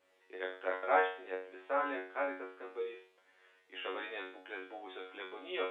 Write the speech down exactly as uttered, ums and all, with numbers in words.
įrengta raštinė dvi salės, Caritas kambarys, iš avarinės būklės buvusios klebonijos